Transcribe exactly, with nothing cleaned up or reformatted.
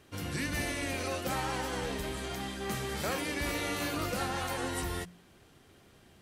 Die wereld uit, ga je wereld uit.